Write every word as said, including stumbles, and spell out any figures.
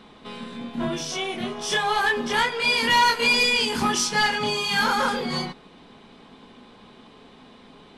چون جان می روی خوشتر میان